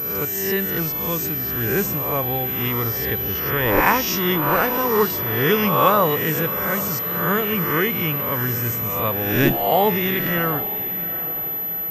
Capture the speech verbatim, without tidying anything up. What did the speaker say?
But since it was close to this resistance level, we would have skipped this trade. Actually, what I found works really well is that price is currently breaking a resistance level. Then all the indicator